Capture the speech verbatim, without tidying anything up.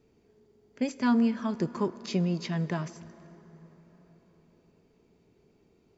Please tell me how to cook Chimichangas.